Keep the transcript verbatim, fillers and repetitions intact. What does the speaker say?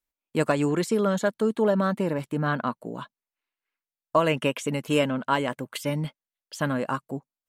joka juuri silloin sattui tulemaan tervehtimään Akua. Olen keksinyt hienon ajatuksen, sanoi Aku.